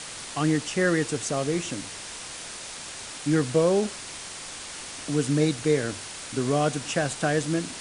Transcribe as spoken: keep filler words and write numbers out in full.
on your chariots of salvation. Your bow was made bare, the rods of chastisement